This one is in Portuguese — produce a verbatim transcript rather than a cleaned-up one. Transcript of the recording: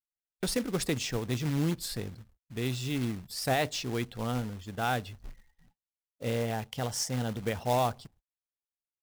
Eu sempre gostei de show, desde muito cedo. Desde sete, oito anos de idade. É aquela cena do berroque.